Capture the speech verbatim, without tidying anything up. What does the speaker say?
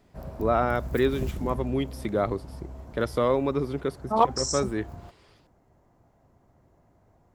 Lá preso a gente fumava muito cigarros, assim. Que era só uma das únicas coisas que tinha pra Nossa. fazer.